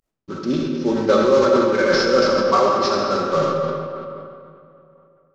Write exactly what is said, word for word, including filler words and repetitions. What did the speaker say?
Martí, fundador de la Congregació de Sant Pau i Sant Antoni.